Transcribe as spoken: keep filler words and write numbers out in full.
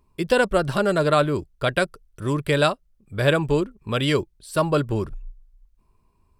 ఇతర ప్రధాన నగరాలు కటక్, రూర్కెలా, బెర్హంపూర్ మరియు సంబల్పూర్.